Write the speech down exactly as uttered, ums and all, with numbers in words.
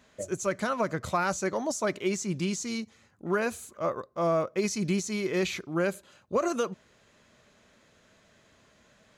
It's, it's like kind of like a classic, almost like A C D C riff, uh, uh, A C D C-ish riff. What are the...